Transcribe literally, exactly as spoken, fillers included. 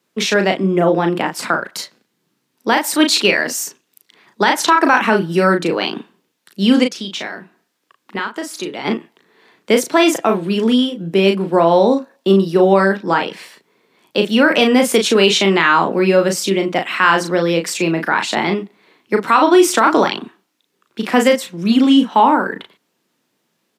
sure that no one gets hurt. Let's switch gears. Let's talk about how you're doing. You, the teacher, not the student. This plays a really big role in your life. If you're in this situation now where you have a student that has really extreme aggression, you're probably struggling because it's really hard.